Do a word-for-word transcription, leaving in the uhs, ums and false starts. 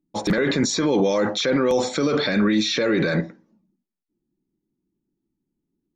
of the American Civil War General Philip Henry Sheridan.